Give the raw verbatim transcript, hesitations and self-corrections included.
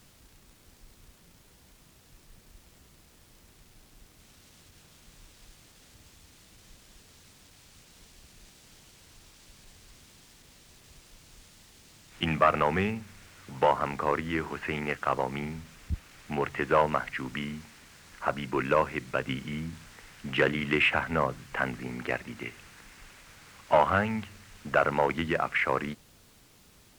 این برنامه با همکاری حسین قوامی، مرتضی محجوبی، حبیب الله بدیعی، جلیل شهناز تنظیم گردیده. آهنگ در مایه افشاری